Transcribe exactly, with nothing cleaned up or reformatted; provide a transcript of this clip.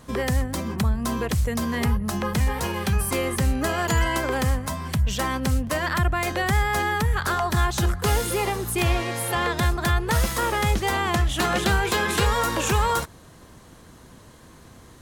Мың бір түннің сезім нұр арайлы жанымды арбайды, алғашық көздерім тек саған ғана қарайды. Жо жо жо жо жо